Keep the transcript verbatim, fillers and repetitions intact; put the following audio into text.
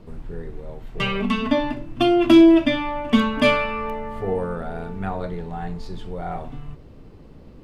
work very well for, for uh, melody lines as well.